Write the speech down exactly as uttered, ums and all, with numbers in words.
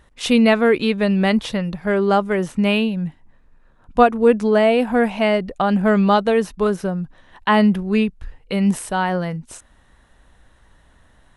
She never even mentioned her lover's name, but would lay her head on her mother's bosom and weep in silence.